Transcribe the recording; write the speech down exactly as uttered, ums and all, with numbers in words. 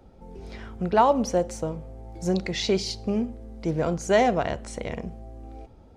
Und Glaubenssätze sind Geschichten, die wir uns selber erzählen.